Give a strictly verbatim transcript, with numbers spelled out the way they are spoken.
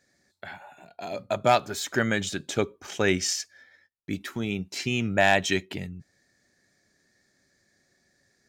uh, about the scrimmage that took place between Team Magic and